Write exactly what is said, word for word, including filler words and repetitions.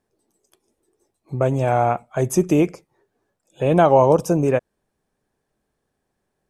Baina, aitzitik, lehenago agortzen dira.